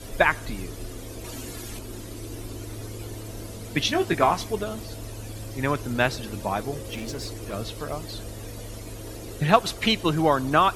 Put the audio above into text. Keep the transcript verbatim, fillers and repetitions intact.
back to you. But you know what the gospel does? You know what the message of the Bible, Jesus, does for us? It helps people who are not